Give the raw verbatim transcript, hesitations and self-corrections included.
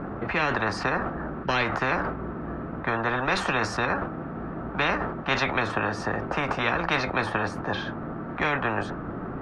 I P adresi, byte'ı, gönderilme süresi ve gecikme süresi. T T L gecikme süresidir. Gördüğünüz